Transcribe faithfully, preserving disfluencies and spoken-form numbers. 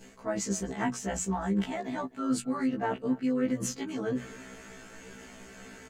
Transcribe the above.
Crisis and Access Line can help those worried about opioid and stimulant